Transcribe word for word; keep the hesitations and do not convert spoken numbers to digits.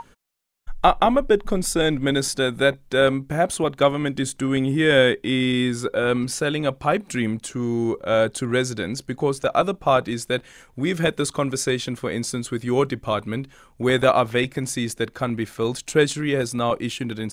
I'm a bit concerned, Minister, that um, perhaps what government is doing here is um, selling a pipe dream to uh, to residents, because the other part is that we've had this conversation, for instance, with your department, where there are vacancies that can be filled. Treasury has now issued an